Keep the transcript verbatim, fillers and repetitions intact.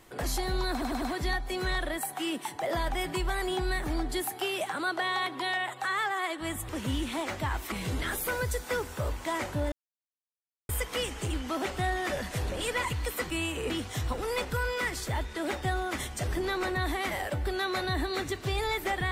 नशे में हो जाती मैं रिस्की, पिला दे दीवानी मैं हूँ जिसकी। I'm a bad girl, I like whisper, ही है काफी। ना समझ तू कोका कोला सकी थी बोतल, मेरा एक सकी होने को नशा टोटल। चखना मना है रुकना मना है, मुझे पीले जरा